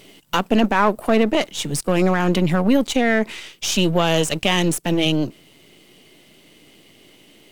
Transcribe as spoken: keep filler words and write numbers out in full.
up and about quite a bit. She was going around in her wheelchair. She was, again, spending